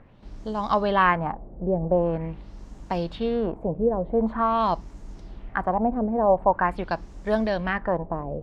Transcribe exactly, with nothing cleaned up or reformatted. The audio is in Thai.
ลองเอาเวลาเนี่ยเบี่ยงเบนไปที่สิ่งที่เราชื่นชอบอาจจะไม่ทำให้เราโฟกัสอยู่กับเรื่องเดิมมากเกินไป